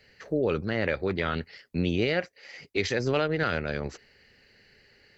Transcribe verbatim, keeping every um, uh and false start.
hol, merre, hogyan, miért, és ez valami nagyon-nagyon